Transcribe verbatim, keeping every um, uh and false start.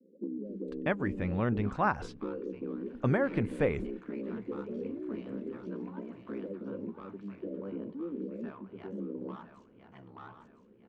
Everything learned in class. American Faith.